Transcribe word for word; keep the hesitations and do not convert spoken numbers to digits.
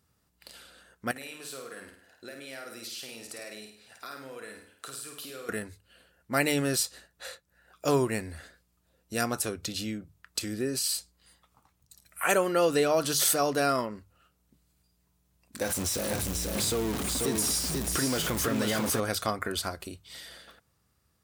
My name is Odin. Let me out of these chains, Daddy. I'm Odin. Kozuki Odin. My name is Odin. Yamato, did you do this? I don't know. They all just fell down. That's insane. That's insane. So, so it's, it's pretty much confirmed that Yamato has conquerors haki.